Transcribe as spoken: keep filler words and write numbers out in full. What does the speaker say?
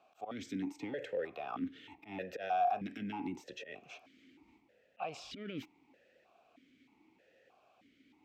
forced in its territory down, and, uh, and and that needs to change. I sort of